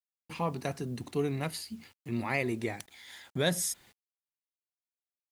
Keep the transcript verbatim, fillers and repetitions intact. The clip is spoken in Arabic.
بتاعت الدكتور النفسي المعالج يعني. بس